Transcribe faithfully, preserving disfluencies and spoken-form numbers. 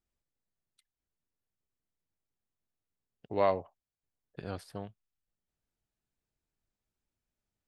Waouh, intéressant.